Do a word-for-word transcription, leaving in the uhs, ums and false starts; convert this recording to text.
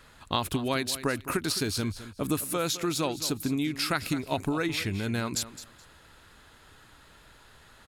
after widespread criticism of the first results of the new tracking operation announced